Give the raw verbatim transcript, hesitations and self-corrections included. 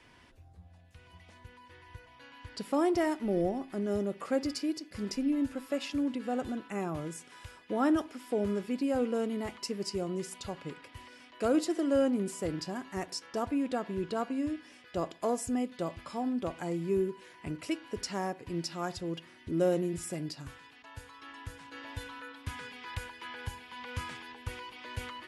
To find out more and earn accredited continuing professional development hours, why not perform the video learning activity on this topic? Go to the Learning Centre at w w w dot ausmed dot com dot a u and click the tab entitled Learning Centre.